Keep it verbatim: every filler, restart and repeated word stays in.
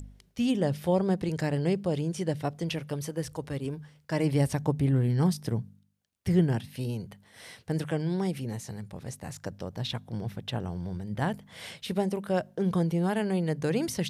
subtile forme prin care noi, părinții, de fapt încercăm să descoperim care e viața copilului nostru, tânăr fiind. Pentru că nu mai vine să ne povestească tot așa cum o făcea la un moment dat și pentru că în continuare noi ne dorim să